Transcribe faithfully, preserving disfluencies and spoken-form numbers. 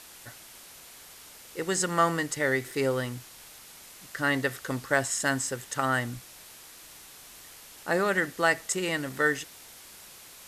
It was a momentary feeling, a kind of compressed sense of time. I ordered black tea and a version